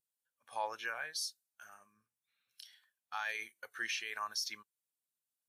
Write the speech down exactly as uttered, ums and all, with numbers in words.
apologize. Um, I appreciate honesty